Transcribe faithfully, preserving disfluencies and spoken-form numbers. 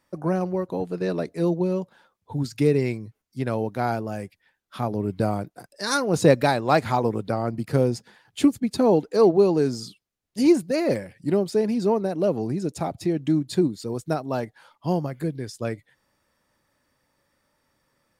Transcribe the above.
the groundwork over there, like Ill Will, who's getting, you know, a guy like Hollow Da Don. I don't want to say a guy like Hollow Da Don because, truth be told, Ill Will is, he's there. You know what I'm saying? He's on that level. He's a top tier dude too. So it's not like, oh my goodness, like